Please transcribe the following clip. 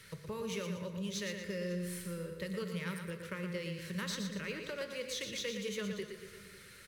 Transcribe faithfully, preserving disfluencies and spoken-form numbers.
Poziom obniżek w tego dnia, w Black Friday w naszym kraju to ledwie trzy przecinek sześć